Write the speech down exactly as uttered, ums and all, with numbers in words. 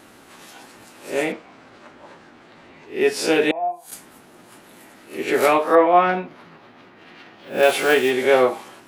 Okay. It's set in. Get your Velcro on. That's ready to go.